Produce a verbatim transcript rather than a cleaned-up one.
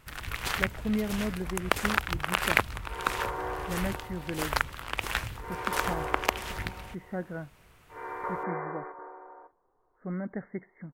La première noble vérité est Bouddha, la nature de la vie, ses souffrances, ses chagrins et ses joies, son imperfection,